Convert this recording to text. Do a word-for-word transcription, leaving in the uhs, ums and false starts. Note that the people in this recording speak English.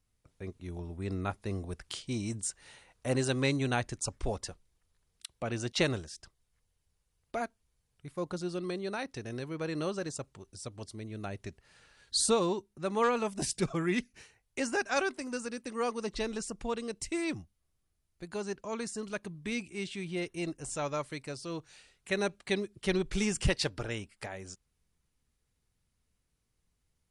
I think you will win nothing with kids, and is a Man United supporter, but is a journalist. But he focuses on Man United, and everybody knows that he suppo- supports Man United. So the moral of the story is that I don't think there's anything wrong with a journalist supporting a team, because it always seems like a big issue here in South Africa. So can I, can can we please catch a break, guys?